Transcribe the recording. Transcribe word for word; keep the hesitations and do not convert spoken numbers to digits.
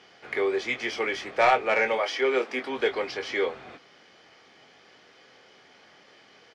que ho desitgi sol·licitar la renovació del títol de concessió.